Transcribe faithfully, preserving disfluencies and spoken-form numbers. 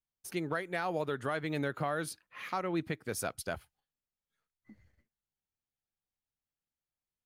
asking right now while they're driving in their cars, how do we pick this up, Steph?